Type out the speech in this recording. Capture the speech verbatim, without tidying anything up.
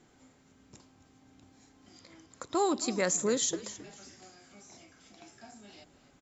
кто у тебя слышит